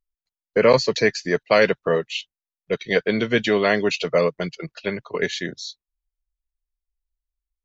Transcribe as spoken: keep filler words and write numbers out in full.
It also takes the applied approach, looking at individual language development and clinical issues.